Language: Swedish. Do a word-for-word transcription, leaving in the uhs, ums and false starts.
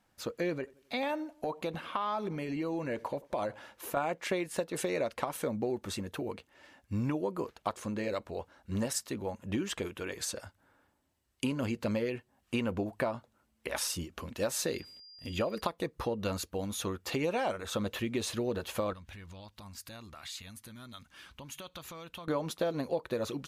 Så över en och en halv miljoner koppar Fairtrade-certifierat kaffe ombord på sina tåg. Något att fundera på nästa gång du ska ut och resa. In och hitta mer, in och boka S J punkt se. Jag vill tacka poddens sponsor T R R som är trygghetsrådet för de privatanställda tjänstemännen. De stöttar företag i omställning och deras